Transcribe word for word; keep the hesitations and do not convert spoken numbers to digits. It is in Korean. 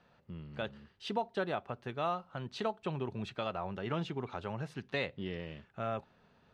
음. 그러니까 십억짜리 아파트가 한 칠억 정도로 공시가가 나온다. 이런 식으로 가정을 했을 때 예. 어,